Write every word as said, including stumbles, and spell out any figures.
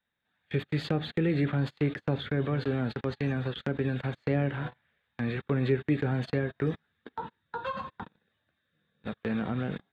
fifty subs के लिए जी one six subscribers जो है suppose इन subscribe जो था share था and जी पूरे जी repeat था share to अपने ना